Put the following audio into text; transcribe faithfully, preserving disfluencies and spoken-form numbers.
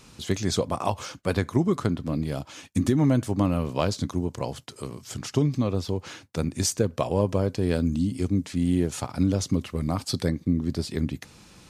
Das ist wirklich so. Aber auch bei der Grube könnte man ja, in dem Moment, wo man weiß, eine Grube braucht äh, fünf Stunden oder so, dann ist der Bauarbeiter ja nie irgendwie veranlasst, mal drüber nachzudenken, wie das irgendwie